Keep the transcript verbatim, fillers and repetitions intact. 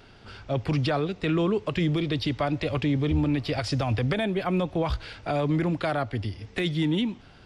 pour jàll te loolu oto yu bëri da ciy paan te oto yu bëri mën na ci accidenté beneen bi am na ko wax mbirum car rapide yi tey jii nii